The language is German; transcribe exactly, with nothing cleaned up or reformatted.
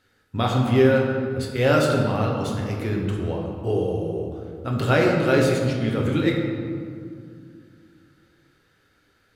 machen wir das erste Mal aus einer Ecke ein Tor. Oh, am dreiunddreißigsten Spieltag. Wie viele Ecken?